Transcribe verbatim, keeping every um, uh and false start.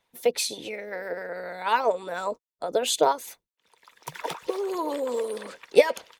fix your, I don't know, other stuff? Ooh, yep,